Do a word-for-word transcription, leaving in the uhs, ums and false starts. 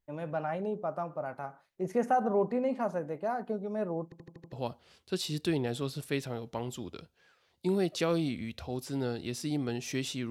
मैं बना ही नहीं पाता हूँ पराठा। इसके साथ रोटी नहीं खा सकते क्या? क्योंकि मैं रोटी的话，这其实对你来说是非常有帮助的，因为交易与投资呢，也是一门学习